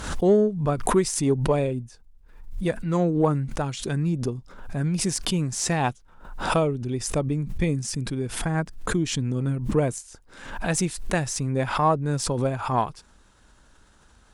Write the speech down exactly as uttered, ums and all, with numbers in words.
all but Christie obeyed. Yet no one touched a needle, and Missus King sat, hurriedly stabbing pins into the fat cushion on her breast, as if testing the hardness of her heart.